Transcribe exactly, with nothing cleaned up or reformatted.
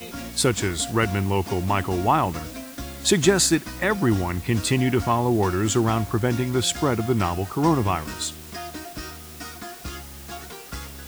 such as Redmond local Michael Wilder, suggests that everyone continue to follow orders around preventing the spread of the novel coronavirus.